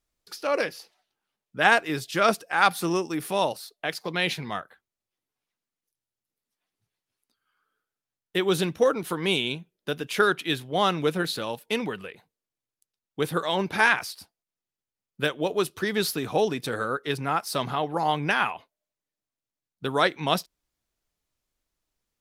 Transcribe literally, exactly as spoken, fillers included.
Custodes. That is just absolutely false. Exclamation mark. It was important for me that the church is one with herself inwardly, with her own past, that what was previously holy to her is not somehow wrong now. The right must